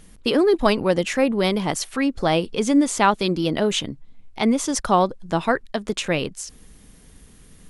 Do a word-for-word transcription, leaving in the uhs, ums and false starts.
The only point where the trade wind has free play is in the South Indian Ocean, and this is called the heart of the trades.